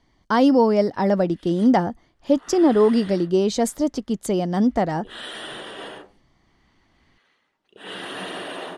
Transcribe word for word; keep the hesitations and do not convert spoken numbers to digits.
IOL ಅಳವಡಿಕೆಯಿಂದ ಹೆಚ್ಚಿನ ರೋಗಿಗಳಿಗೆ ಶಸ್ತ್ರಚಿಕಿತ್ಸೆಯ ನಂತರ